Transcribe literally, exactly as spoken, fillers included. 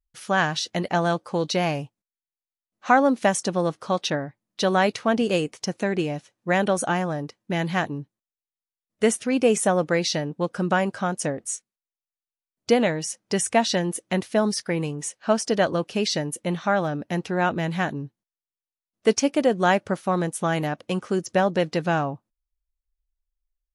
Flash and L L Cool J. Harlem Festival of Culture, July twenty-eighth to thirtieth, Randall's Island, Manhattan. This three-day celebration will combine concerts, dinners, discussions, and film screenings hosted at locations in Harlem and throughout Manhattan. The ticketed live performance lineup includes Belle Biv DeVoe,